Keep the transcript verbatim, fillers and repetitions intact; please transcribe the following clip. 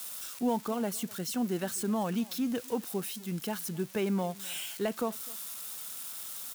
ou encore la suppression des versements en liquide au profit d'une carte de paiement. L'accord